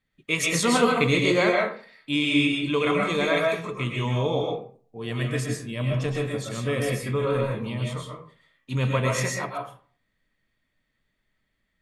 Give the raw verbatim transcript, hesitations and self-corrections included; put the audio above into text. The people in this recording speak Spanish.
Es, eso es a lo que quería llegar y logramos llegar a esto porque yo, obviamente, sentía mucha tentación de decirlo desde el comienzo y me parece, ap-